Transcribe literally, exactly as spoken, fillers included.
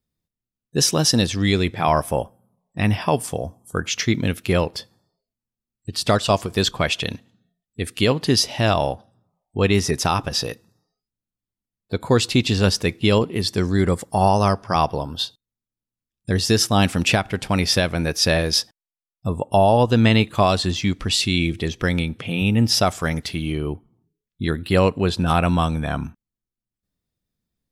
This lesson is really powerful and helpful for its treatment of guilt. It starts off with this question: if guilt is hell, what is its opposite? The Course teaches us that guilt is the root of all our problems. There's this line from chapter twenty-seven that says, "Of all the many causes you perceived as bringing pain and suffering to you, your guilt was not among them."